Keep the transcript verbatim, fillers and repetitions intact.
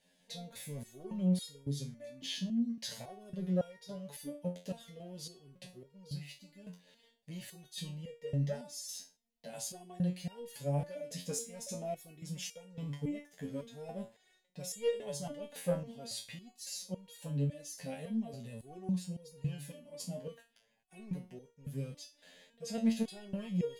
für wohnungslose Menschen, Trauerbegleitung für Obdachlose und Drogensüchtige. Wie funktioniert denn das? Das war meine Kernfrage, als ich das erste Mal von diesem spannenden Projekt gehört habe, das hier in Osnabrück vom Hospiz und von dem S K M, also der Wohnungslosenhilfe in Osnabrück, angeboten wird. Das hat mich total neugierig